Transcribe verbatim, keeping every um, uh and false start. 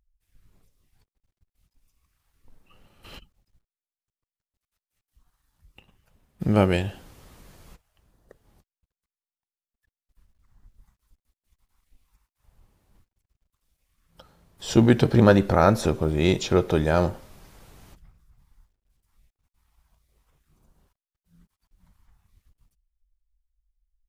Va bene. Subito prima di pranzo, così ce lo togliamo.